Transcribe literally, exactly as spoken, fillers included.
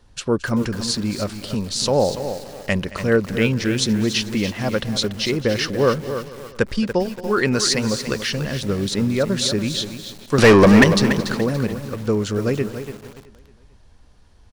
were come to the city of King Saul, and declared the dangers in which the inhabitants of Jabesh were, the people were in the same affliction as those in the other cities, for they lamented the calamity of those related.